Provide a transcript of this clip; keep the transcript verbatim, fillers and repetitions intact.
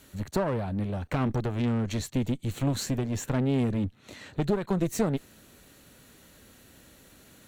Victoria, nel campo dove venivano gestiti i flussi degli stranieri. Le dure condizioni